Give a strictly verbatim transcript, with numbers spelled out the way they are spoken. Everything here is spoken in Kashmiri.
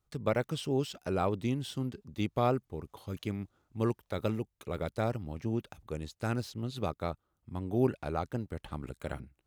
تہٕ برعکس اوس علاؤالدین سُنٛد دیپالپورٕک حٲکم ملک تغلق لگاتار موجودٕ افغانستانس منٛز واقع منگول علاقن پٮ۪ٹھ حملہٕ کران۔